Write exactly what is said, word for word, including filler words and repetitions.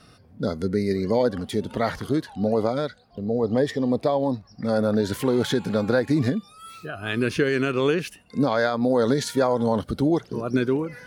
Nou, we zijn hier in Weiden, het ziet er prachtig uit, mooi waar. Dan mooi het meisje om het touwen, nou, en dan is de vleugel zitten dan direct in. Hè? Ja, en dan zul je naar de list? Nou ja, een mooie list, vijfennegentig per toer. Wat net door?